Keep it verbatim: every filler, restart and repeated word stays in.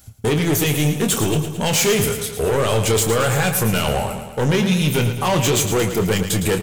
Maybe you're thinking, it's cool, I'll shave it, or I'll just wear a hat from now on, or maybe even, I'll just break the bank to get